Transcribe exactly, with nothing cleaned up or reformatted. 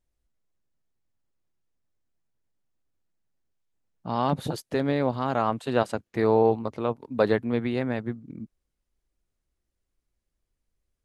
आप सस्ते में वहाँ आराम से जा सकते हो, मतलब बजट में भी है, मैं भी।